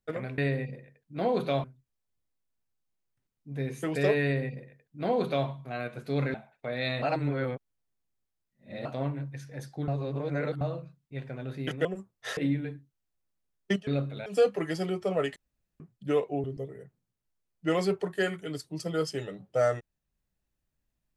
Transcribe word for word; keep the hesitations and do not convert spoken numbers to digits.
Ponerle- No me gustó. De ¿Te gustó? este... No me gustó, la neta, estuvo horrible. Fue Ah, muy bueno. Eh, ratón, es, es cool, los dos negros lados, y el Canelo sí, ¿no? ¿no? Increíble. ¿Y La pelea. ¿Quién sabe por qué salió tan marica? Yo, uh, la regué. Yo no sé por qué el, el Skull salió así, man. Tan